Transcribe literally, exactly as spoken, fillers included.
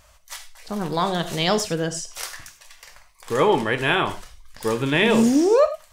Don't have long enough nails for this. Grow them right now. Grow the nails.